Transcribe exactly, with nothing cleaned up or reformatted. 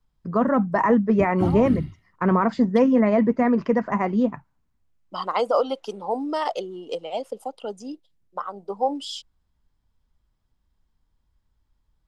تجرب بقلب يعني اه. جامد. انا ما اعرفش ازاي العيال بتعمل كده في اهاليها. ما انا عايزه اقول لك ان هم ال- العيال في الفتره دي ما عندهمش